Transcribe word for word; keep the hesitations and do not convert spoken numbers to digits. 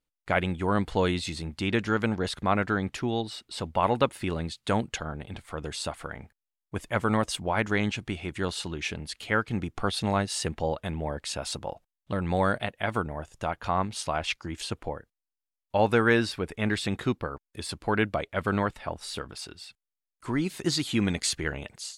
guiding your employees using data-driven risk monitoring tools so bottled-up feelings don't turn into further suffering. With Evernorth's wide range of behavioral solutions, care can be personalized, simple, and more accessible. Learn more at evernorth.com slash grief support. All There Is with Anderson Cooper is supported by Evernorth Health Services. Grief is a human experience.